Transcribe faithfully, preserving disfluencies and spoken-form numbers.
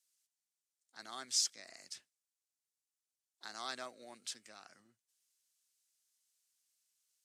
and I'm scared, and I don't want to go,